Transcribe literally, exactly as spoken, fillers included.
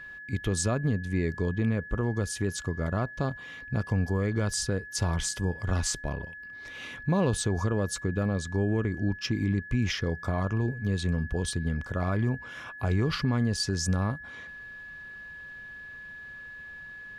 i to zadnje dvije godine Prvoga svjetskog rata, nakon kojega se carstvo raspalo. Malo se u Hrvatskoj danas govori, uči ili piše o Karlu, njezinom posljednjem kralju, a još manje se zna